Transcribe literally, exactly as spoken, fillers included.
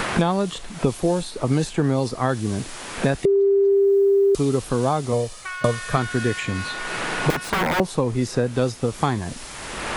acknowledged the force of Mister Mills' argument that the include a farrago of contradictions. But so also, he said, does the finite.